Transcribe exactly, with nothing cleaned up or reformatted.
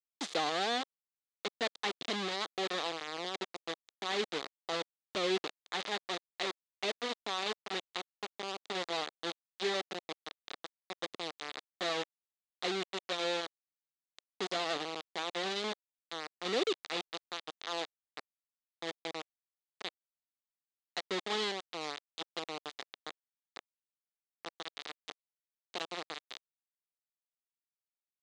Zara, except I cannot order online because the sizes are so big. I have like I, every size from an extra small to a large is zero percent. So I usually go to Zara when I'm traveling. Uh, I know the prices are out. There's one in uh,